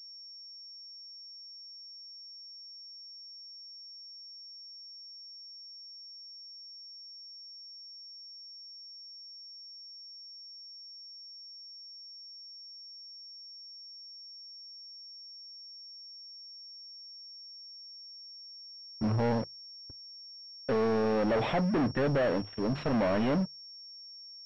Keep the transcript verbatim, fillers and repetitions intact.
ما هو آه، لو حد متابع انفلونسر معين